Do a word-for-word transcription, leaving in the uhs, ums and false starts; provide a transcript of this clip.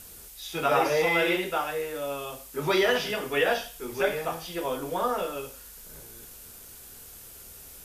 Se barrer, s'en aller, barrer, euh, le voyage, partir, le voyage, le voyage. Partir loin. Euh,